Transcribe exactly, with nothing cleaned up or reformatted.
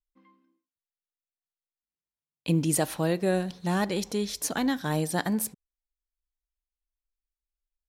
In dieser Folge lade ich dich zu einer Reise ans